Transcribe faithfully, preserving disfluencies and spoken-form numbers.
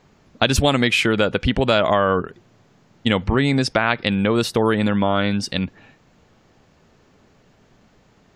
I just want to make sure that the people that are, you know, bringing this back and know the story in their minds and